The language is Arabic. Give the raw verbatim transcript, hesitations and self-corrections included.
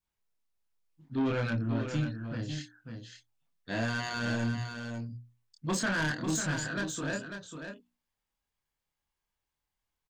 دور انا دلوقتي. ماشي ماشي. آم، بص انا بص انا هسألك سؤال.